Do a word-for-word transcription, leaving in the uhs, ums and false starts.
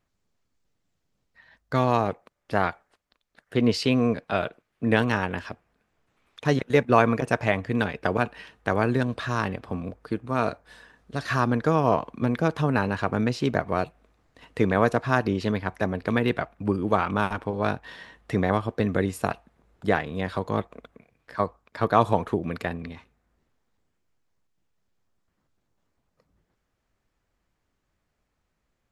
ก็จาก finishing เอ่อเนื้องานนะครับถ้าเรียบร้อยมันก็จะแพงขึ้นหน่อยแต่ว่าแต่ว่าเรื่องผ้าเนี่ยผมคิดว่าราคามันก็มันก็เท่านั้นนะครับมันไม่ใช่แบบว่าถึงแม้ว่าจะผ้าดีใช่ไหมครับแต่มันก็ไม่ได้แบบหวือหวามากเพราะว่าถึงแม้ว่าเขาเป็นบริษัทใหญ่เงี้ยเขาก็เขาเขาก็เอาของถูกเหมือนกันไง